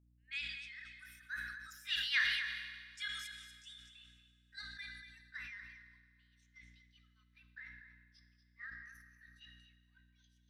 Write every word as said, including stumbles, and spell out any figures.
manager اس وقت غصے میں آیا جب اس کی ٹیم نے کمپنی کے قیادت کو پیش کرنے کے موقع پر ایک ناقص پروجیکٹ رپورٹ پیش